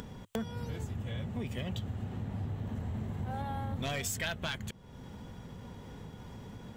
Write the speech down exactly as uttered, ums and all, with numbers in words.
Yes, you can. No, you can't. Uh, nice, scat back.